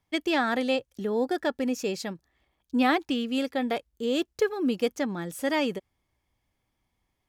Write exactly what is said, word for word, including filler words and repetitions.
രണ്ടായിരത്തിയാറിലെ ലോകകപ്പിന് ശേഷം ഞാൻ ടിവിയിൽ കണ്ട ഏറ്റവും മികച്ച മത്സരാ ഇത്.